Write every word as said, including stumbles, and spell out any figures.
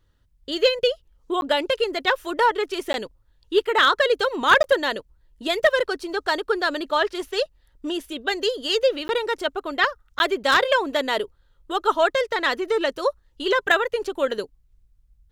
ఇదేంటి, ఓ గంట కిందట ఫుడ్ ఆర్డర్ చేసాను, ఇక్కడ ఆకలితో మాడుతున్నాను. ఎంతవరకొచ్చిందో కనుక్కుందామని కాల్ చేస్తే, మీ సిబ్బంది ఏదీ వివరంగా చెప్పకుండా అది దారిలో ఉందన్నారు. ఒక హోటల్ తన అతిథులతో ఇలా ప్రవర్తించకూడదు.